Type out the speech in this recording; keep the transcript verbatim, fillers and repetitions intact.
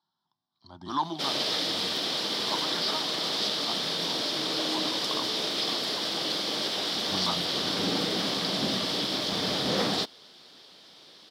מדהים. ולא מוגן. בבקשה.